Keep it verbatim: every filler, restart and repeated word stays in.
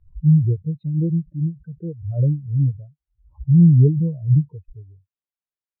ᱤᱧ ᱡᱚᱛᱚ ᱪᱟᱸᱫᱳ ᱨᱮ ᱛᱤᱱᱟᱹᱜ ᱠᱟᱛᱮ ᱵᱷᱟᱲᱟᱧ ᱮᱢ ᱮᱫᱟ ᱚᱱᱟ ᱧᱮᱞ ᱫᱚ ᱟᱹᱰᱤ ᱠᱚᱥᱴᱚ ᱜᱮᱭᱟ।